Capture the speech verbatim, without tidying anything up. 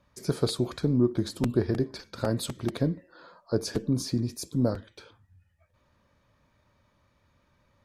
Die Gäste versuchten möglichst unbehelligt dreinzublicken, als hätten sie nichts bemerkt.